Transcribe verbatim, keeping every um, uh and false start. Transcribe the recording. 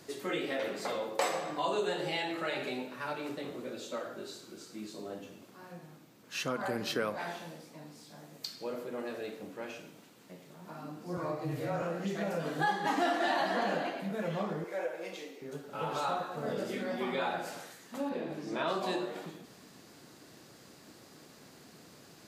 It's pretty heavy, so other than hand cranking, how do you think we're going to start this, this diesel engine? I don't know. Shotgun shell. Compression is going to start it. What if we don't have any compression? Um, we're all going to get You've got a motor. We've got an engine here. Uh-huh. you, you got mounted